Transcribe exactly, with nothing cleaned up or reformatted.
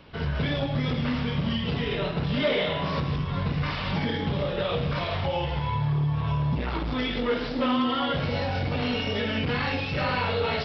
Feel good music we hear, yeah. Please respond.